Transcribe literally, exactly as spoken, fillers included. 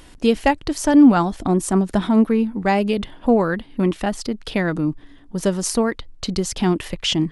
The effect of sudden wealth on some of the hungry, ragged horde who infested Caribou was of a sort to discount fiction.